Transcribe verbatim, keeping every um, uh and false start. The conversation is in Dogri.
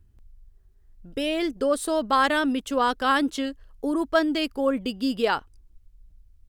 बेल दो सौ बारां मिचोआकान च उरुपन दे कोल डिग्गी गेआ।